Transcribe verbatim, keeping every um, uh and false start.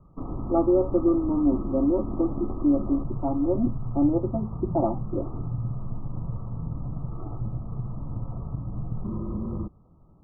La dieta d'un mamut de neu consistia principalment en herbes i faràcies.